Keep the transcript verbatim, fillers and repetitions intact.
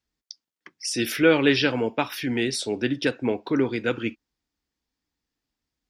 Ces fleurs légèrement parfumées sont délicatement colorées d'abricot.